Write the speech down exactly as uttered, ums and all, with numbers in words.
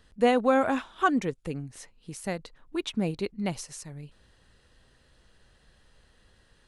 There were a hundred things, he said, which made it necessary.